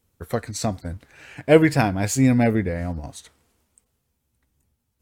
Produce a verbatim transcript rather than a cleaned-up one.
or fucking something. Every time. I see him every day almost.